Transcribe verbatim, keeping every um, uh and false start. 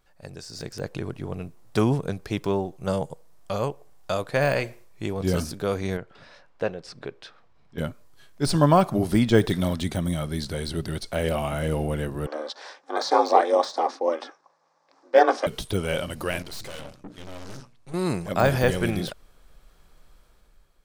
And this is exactly what you want to do. And people know, oh, okay, he wants yeah. us to go here. Then it's good. Yeah. There's some remarkable V J technology coming out these days, whether it's A I or whatever it is. And it sounds like your stuff would benefit to that on a grander scale. You know what I mean? Mm, I have been...